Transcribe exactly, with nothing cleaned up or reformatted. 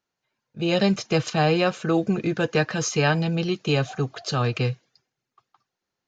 Während der Feier flogen über der Kaserne Militärflugzeuge.